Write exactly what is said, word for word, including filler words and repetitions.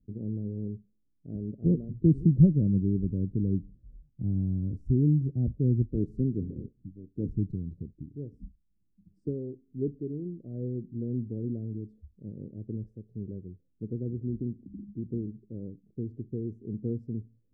on my own. And तो, तो सीखा क्या मुझे ये बताओ कि लाइक सेल्स आपको एज अ पर्सन जो है वो कैसे चेंज करती है? Yes, so with Kareem I learned body language uh, at an exceptional level because I was meeting people uh, face to face in person